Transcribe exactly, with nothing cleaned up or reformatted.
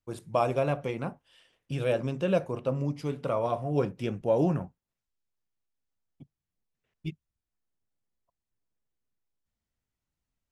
pues valga la pena y realmente le acorta mucho el trabajo o el tiempo a uno. Y